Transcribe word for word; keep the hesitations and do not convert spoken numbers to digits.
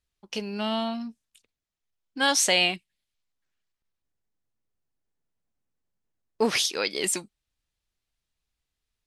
Que no, no sé. Uy, oye,